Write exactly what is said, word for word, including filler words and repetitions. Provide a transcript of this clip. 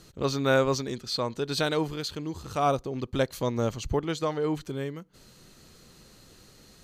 Dat was een, uh, was een interessante. Er zijn overigens genoeg gegadigden om de plek van, uh, van Sportlust dan weer over te nemen.